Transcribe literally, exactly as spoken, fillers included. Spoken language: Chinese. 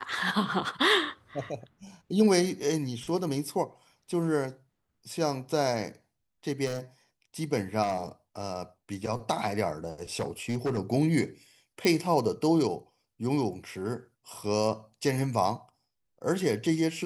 因为呃，你说的没错儿就是像在这边，基本上呃比较大一点儿的小区或者公寓，配套的都有游泳池和健身房，而且这些设